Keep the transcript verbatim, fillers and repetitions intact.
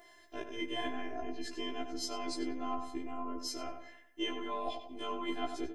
Again, I, I just can't emphasize it enough. You know, it's uh, yeah, we all know we have to